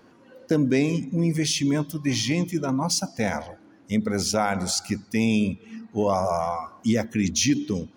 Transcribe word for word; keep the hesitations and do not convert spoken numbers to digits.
também um investimento de gente da nossa terra, empresários que têm a, e acreditam